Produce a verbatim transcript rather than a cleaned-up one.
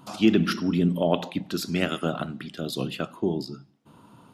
Auf jedem Studienort gibt es mehrere Anbieter solcher Kurse.